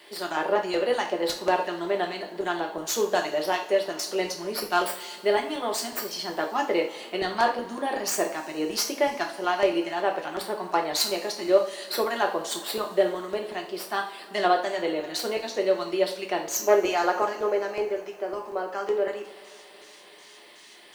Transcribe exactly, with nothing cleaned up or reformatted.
És una Ràdio Ebre la que ha descobert el nomenament durant la consulta de les actes dels plens municipals de l'any mil nou-cents seixanta-quatre en el marc d'una recerca periodística encapçalada i liderada per la nostra companya Sònia Castelló sobre la construcció del monument franquista de la Batalla de l'Ebre. Sònia Castelló, bon dia, explica'ns. Bon dia. L'acord de nomenament del dictador com a alcalde honorari